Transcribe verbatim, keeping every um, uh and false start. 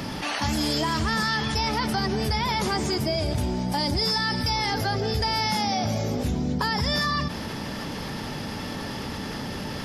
अल्लाह के बंदे हंस दे, अल्लाह के बंदे